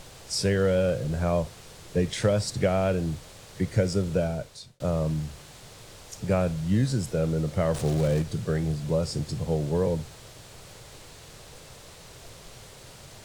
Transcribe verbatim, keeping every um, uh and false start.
Sarah and how they trust God, and because of that, um, God uses them in a powerful way to bring his blessing to the whole world.